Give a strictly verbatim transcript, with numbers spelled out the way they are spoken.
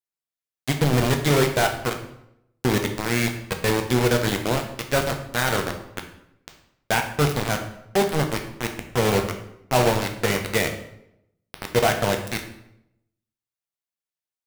You can manipulate that person to a degree that they will do whatever you want. It doesn't matter. That person has ultimately complete control over how long you stay in the game. Go back to like